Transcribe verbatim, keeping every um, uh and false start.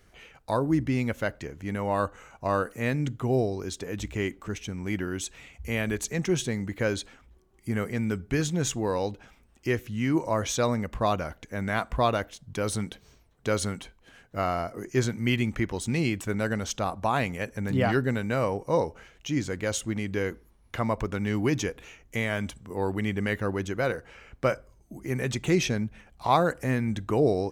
Are we being effective? You know, our our end goal is to educate Christian leaders. And it's interesting because, you know, in the business world, if you are selling a product and that product doesn't doesn't uh, isn't meeting people's needs, then they're going to stop buying it. And then yeah. you're going to know, oh, geez, I guess we need to come up with a new widget and or we need to make our widget better. But in education, our end goal